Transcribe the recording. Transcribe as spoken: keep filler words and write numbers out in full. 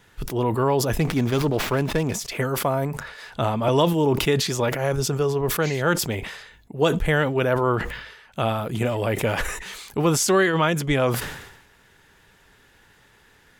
with the little girls. I think the invisible friend thing is terrifying. Um, I love the little kid. She's like, I have this invisible friend. He hurts me. What parent would ever, uh, you know, like, uh, well, the story reminds me of,